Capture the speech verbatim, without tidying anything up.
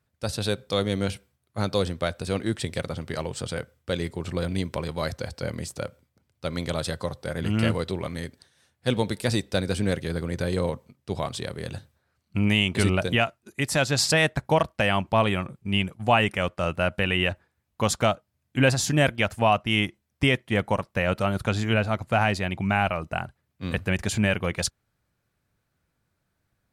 Tässä se toimii myös vähän toisinpäin, että se on yksinkertaisempi alussa se peli, kun sulla on niin paljon vaihtoehtoja, mistä tai minkälaisia kortteja relikkejä mm. voi tulla, niin helpompi käsittää niitä synergioita, kun niitä ei ole tuhansia vielä. Niin, kyllä. Sitten... Ja itse asiassa se, että kortteja on paljon, niin vaikeuttaa tätä peliä, koska yleensä synergiat vaatii tiettyjä kortteja, jotka on, jotka on siis yleensä aika vähäisiä niin kuin määrältään, mm. että mitkä synergoi kesken.